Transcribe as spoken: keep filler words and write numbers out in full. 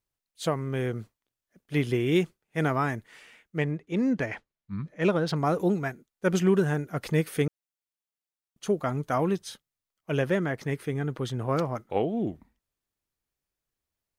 som øh, blev læge hen ad vejen. Men inden da, mm. allerede som meget ung mand, der besluttede han at knække fingre to gange dagligt, og lade være med at knække fingrene på sin højre hånd. Oh.